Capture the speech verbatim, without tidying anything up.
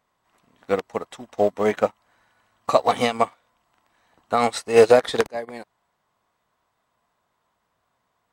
You gotta put a two pole breaker, cutler hammer downstairs. Actually, the guy ran